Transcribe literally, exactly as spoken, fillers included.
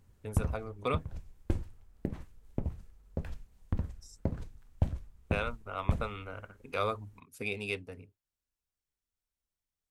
ينزل حجم الكرة. فعلا عامة جوابك فاجئني جدا يعني.